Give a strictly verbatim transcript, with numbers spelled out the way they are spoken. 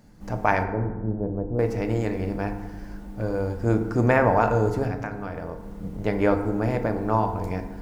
ถ้าไปมันก็มีเงินมาช่วยใช้หนี้อะไรอย่างงี้ใช่ไหมเออคือคือแม่บอกว่าเออช่วยหาตังค์หน่อยแต่แบบอย่างเดียวคือไม่ให้ไปเมืองนอกอะไรเงี้ย